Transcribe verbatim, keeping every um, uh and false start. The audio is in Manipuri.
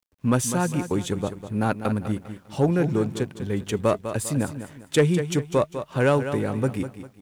ꯃꯁꯥꯒꯤ ꯑꯣꯏꯖꯕ ꯅꯥꯠ ꯑꯃꯗꯤ ꯍꯧꯅ ꯂꯣꯟꯆꯠ ꯂꯩꯖꯕ ꯑꯁꯤꯅ ꯆꯍꯤ ꯆꯨꯞꯄ ꯍꯔꯥꯎ ꯇꯌꯥꯝꯕꯒꯤ